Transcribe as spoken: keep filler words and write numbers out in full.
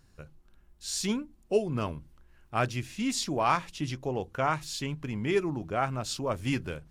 Sim ou não? A difícil arte de colocar-se em primeiro lugar na sua vida.